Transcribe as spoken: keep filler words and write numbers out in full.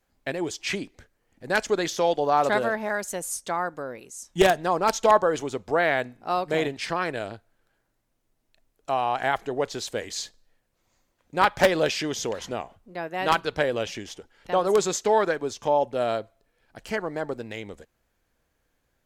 and it was cheap. And that's where they sold a lot Trevor of the... Trevor Harris says Starburys. Yeah, no, not Starburys was a brand okay. made in China uh, after what's-his-face. Not Payless Shoe Source, no. No, that... Not the Payless Shoe Store. No, was... there was a store that was called... Uh, I can't remember the name of it.